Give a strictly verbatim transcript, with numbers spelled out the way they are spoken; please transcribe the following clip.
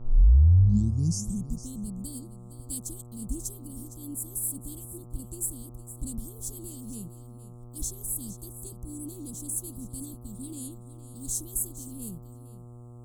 प्रतिकाबद्दल त्याच्या आधीच्या ग्राहकांचा सकारात्मक प्रतिसाद प्रभावशाली आहे. अशा सातत्यपूर्ण यशस्वी घटना पाहणे आश्वासक आहे.